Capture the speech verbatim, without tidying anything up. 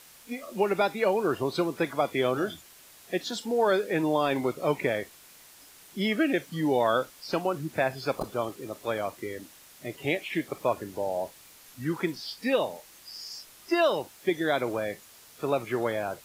what about the owners? Will someone think about the owners? It's just more in line with, okay, even if you are someone who passes up a dunk in a playoff game and can't shoot the fucking ball, you can still, still figure out a way to leverage your way out.